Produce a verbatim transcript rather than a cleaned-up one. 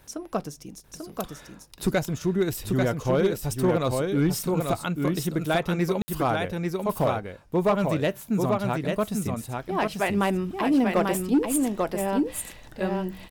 Zum Gottesdienst, zum so. Gottesdienst. Zu Gast im Studio ist Zu Julia Koll, Pastorin aus Oelst und verantwortliche Begleiterin dieser Umfrage. Diese Umfrage. Wo waren Sie letzten Sonntag im Gottesdienst? Ja, ich war in meinem eigenen Gottesdienst.